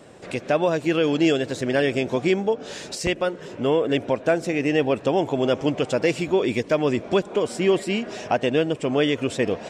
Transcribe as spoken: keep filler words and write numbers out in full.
Que estamos aquí reunidos en este seminario aquí en Coquimbo, sepan, ¿no?, la importancia que tiene Puerto Montt como un punto estratégico y que estamos dispuestos sí o sí a tener nuestro muelle crucero.